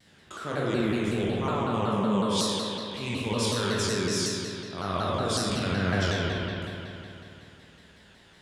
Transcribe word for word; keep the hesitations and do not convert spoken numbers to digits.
Incredibly most painful experiences uh, a person can imagine.